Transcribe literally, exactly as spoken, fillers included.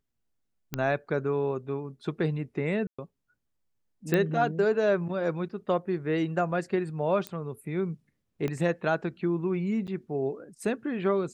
na época do, do Super Nintendo. Você tá Uhum. doido, é, mu- é muito top ver, ainda mais que eles mostram no filme, eles retratam que o Luigi, pô, sempre joga,